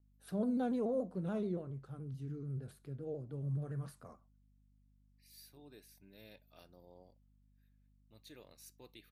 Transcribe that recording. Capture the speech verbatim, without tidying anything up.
そんなに多くないように感じるんですけど、どう思われますか？そうですね。あの、もちろん Spotify